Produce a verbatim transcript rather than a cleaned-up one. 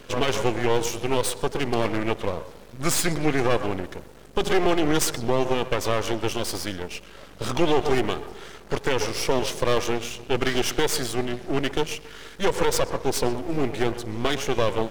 mais valiosos do nosso património natural, de singularidade única. Património esse que molda a paisagem das nossas ilhas, regula o clima, protege os solos frágeis, abriga espécies únicas e oferece à população um ambiente mais saudável